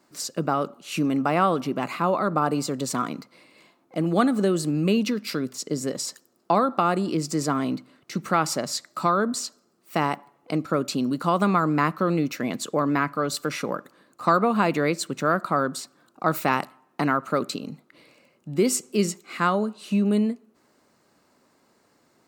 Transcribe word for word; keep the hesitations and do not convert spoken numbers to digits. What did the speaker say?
about human biology, about how our bodies are designed. And one of those major truths is this: our body is designed to process carbs, fat, and protein. We call them our macronutrients, or macros for short. Carbohydrates, which are our carbs, our fat, and our protein. This is how human